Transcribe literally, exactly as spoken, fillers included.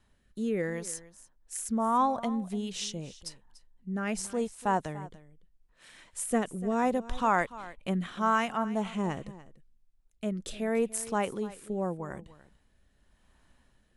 Ears, small and V-shaped, nicely feathered, set wide apart and high on the head, and carried slightly forward.